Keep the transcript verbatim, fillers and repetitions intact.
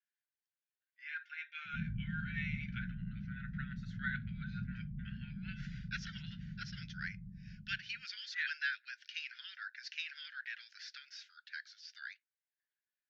Yeah, played by R A I don't know if I'm gonna pronounce this right. Apologies, Mahaloff. That sounds that sounds right. But he was also yeah. in that with Kane Hodder, because Kane Hodder did all the stunts for Texas three.